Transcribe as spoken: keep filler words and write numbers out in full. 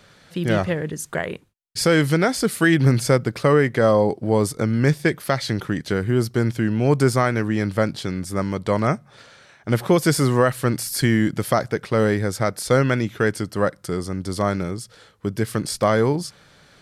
Phoebe yeah. period is great. So Vanessa Friedman said the Chloe girl was a mythic fashion creature who has been through more designer reinventions than Madonna. And of course, this is a reference to the fact that Chloe has had so many creative directors and designers with different styles.